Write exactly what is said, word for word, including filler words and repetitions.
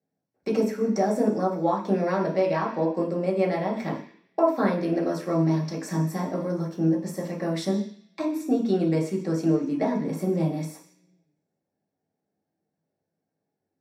Because who doesn't love walking around the Big Apple con tu media naranja? Or finding the most romantic sunset overlooking the Pacific Ocean? And sneaking in besitos inolvidables in Venice.